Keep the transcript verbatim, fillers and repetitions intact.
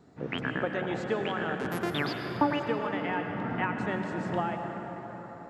But then you still want to still want to add accents and slide.